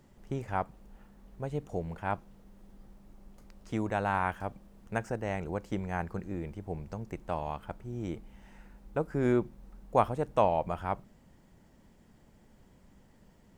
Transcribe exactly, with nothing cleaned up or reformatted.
พี่ครับไม่ใช่ผมครับคิวดาราครับนักแสดงหรือว่าทีมงานคนอื่นที่ผมต้องติดต่อครับพี่แล้วคือกว่าเขาจะตอบอะครับ